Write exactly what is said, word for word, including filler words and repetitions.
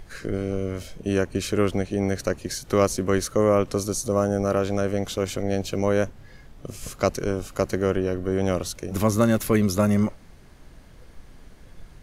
i jakichś różnych innych takich sytuacji boiskowych, ale to zdecydowanie na razie największe osiągnięcie moje w, kate w kategorii jakby juniorskiej. Dwa zdania twoim zdaniem